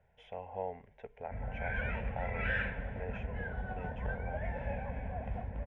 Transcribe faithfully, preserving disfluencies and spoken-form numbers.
So home to black trash and pirates, nation, nature.